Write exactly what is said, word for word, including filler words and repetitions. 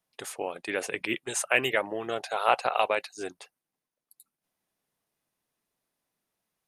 vor, die das Ergebnis einiger Monate harter Arbeit sind.